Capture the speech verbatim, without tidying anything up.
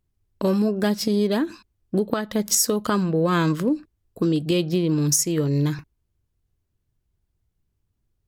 Omugga Kiyira gukwata kisooka mu buwanvu ku migga egiri mu nsi yonna.